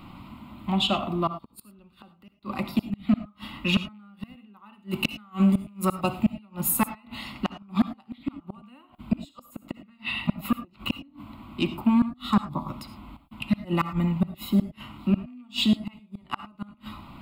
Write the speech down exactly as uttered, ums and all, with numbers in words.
ما شاء الله كل مخدات. واكيد نحن رجعنا غير العرض اللي كنا عاملين ظبطنا لهم السعر، لانه هلا نحن بوضع مش قصه ربح، المفروض الكل يكون حق بعض. هذا اللي عم نبيع فيه، منه شيء هين ابدا.